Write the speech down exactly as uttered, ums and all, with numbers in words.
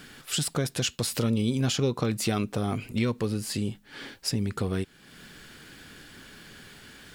Wszystko jest też po stronie i naszego koalicjanta, i opozycji sejmikowej.